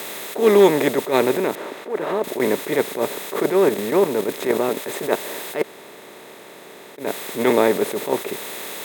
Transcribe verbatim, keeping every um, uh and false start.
ꯀꯣꯂꯣꯝꯒꯤ ꯗꯨꯀꯥꯟ ꯑꯗꯨꯅ ꯄꯣꯠꯍꯥꯞ ꯑꯣꯏꯅ ꯄꯤꯔꯛꯄ ꯈꯨꯗꯣꯜ ꯌꯣꯝꯅꯕ ꯆꯦꯕꯥꯡ ꯑꯁꯤꯗ ꯑꯩꯅ ꯅꯨꯡꯉꯥꯏꯕꯁꯨ ꯐꯥꯎꯈꯤ꯫